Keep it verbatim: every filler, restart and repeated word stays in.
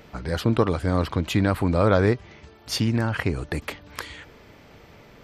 de asuntos relacionados con China, fundadora de China Geotech.